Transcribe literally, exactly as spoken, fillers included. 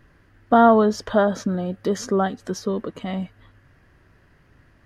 Bowers personally disliked the sobriquet.